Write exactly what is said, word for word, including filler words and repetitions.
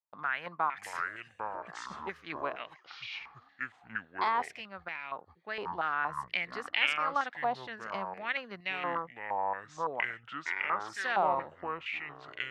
my inbox, my inbox. if you will. If you will. Asking about weight loss and just asking, asking a lot of questions and wanting to know more. And just asking so, a lot of questions and